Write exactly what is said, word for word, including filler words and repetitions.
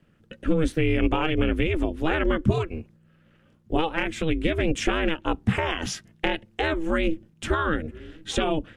who is the embodiment of evil, Vladimir Putin, while actually giving China a pass at every turn. So